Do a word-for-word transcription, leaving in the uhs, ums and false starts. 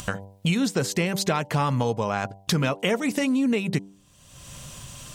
Use the Stamps dot com mobile app to mail everything you need to